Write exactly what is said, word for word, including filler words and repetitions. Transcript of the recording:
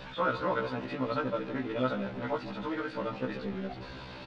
soojades roogedes näiteks ilma lasandipaaride kõigile lasanja, mille koostiseks on suvikõrvits, format ja lisasundiviljad.